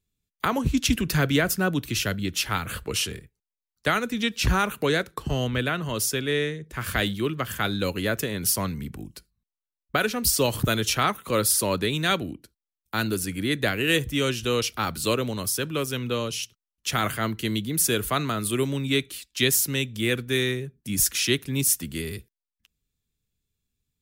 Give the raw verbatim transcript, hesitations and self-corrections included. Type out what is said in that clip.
اما هیچی تو طبیعت نبود که شبیه چرخ باشه. در نتیجه چرخ باید کاملا حاصل تخیل و خلاقیت انسان می بود. برایش هم ساختن چرخ کار ساده ای نبود. اندازه‌گیری دقیق احتیاج داشت، ابزار مناسب لازم داشت. چرخ هم که میگیم صرفاً منظورمون یک جسم گرد دیسک شکل نیست دیگه.